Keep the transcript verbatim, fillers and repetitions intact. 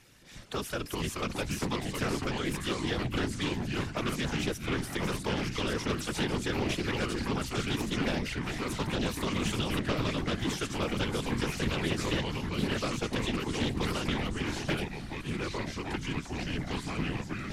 To serbski Spartak Subotica Lubego jest pionierem Press League. Aby zmierzyć się z którymś z tych zespołów w kolejce do trzeciej rundzie musi wygrać dwoma czterdzieści pięć. Spotkania są drużyną wykonano na najbliższy czwartek o dwudziestej na mieście i rewanż tydzień później w Poznaniu.